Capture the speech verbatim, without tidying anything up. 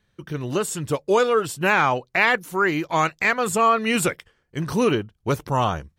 You can listen to Oilers Now ad-free on Amazon Music, included with Prime.